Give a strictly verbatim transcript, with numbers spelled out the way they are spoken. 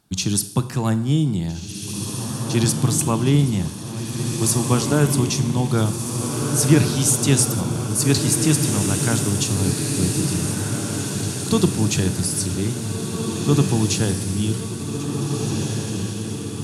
И через поклонение, через прославление высвобождается очень много сверхъестественного, сверхъестественного на каждого человека в этот день. Кто-то получает исцеление, кто-то получает мир,